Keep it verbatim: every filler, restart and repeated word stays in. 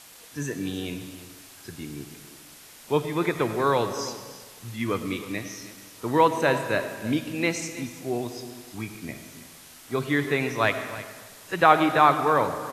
What does it mean to be meek? Well, if you look at the world's view of meekness, the world says that meekness equals weakness. You'll hear things like, it's a dog-eat-dog world.